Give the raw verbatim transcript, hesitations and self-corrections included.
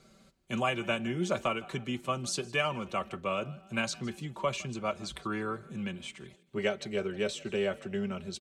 In light of that news, I thought it could be fun to sit down with Doctor Budd and ask him a few questions about his career in ministry. We got together yesterday afternoon on his